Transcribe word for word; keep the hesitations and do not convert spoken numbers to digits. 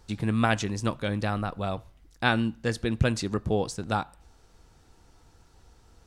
you can imagine, is not going down that well. And there's been plenty of reports that that